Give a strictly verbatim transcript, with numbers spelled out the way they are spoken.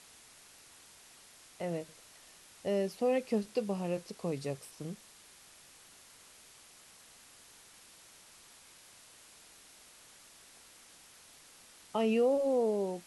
Evet. Ee, sonra köfte baharatı koyacaksın. Ay yok.